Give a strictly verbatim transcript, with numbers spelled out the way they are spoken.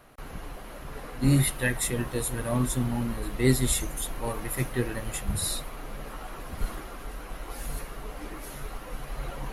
These tax shelters were also known as basis shifts or defective redemptions.